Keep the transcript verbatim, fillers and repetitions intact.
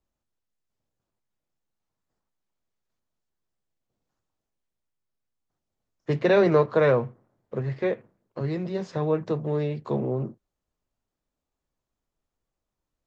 Sí creo y no creo, porque es que hoy en día se ha vuelto muy común.